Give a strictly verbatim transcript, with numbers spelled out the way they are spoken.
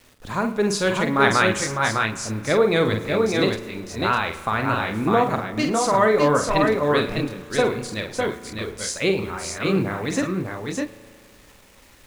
But I've been searching my mind, my mind, and going over things, going over things, and I find that I'm not a bit sorry or sorry or repentant. So it's no, so it's no saying I am now, is it? Now, is it?